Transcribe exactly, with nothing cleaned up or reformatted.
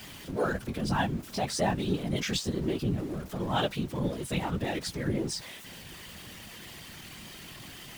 work because I'm tech savvy and interested in making it work. But a lot of people, if they have a bad experience,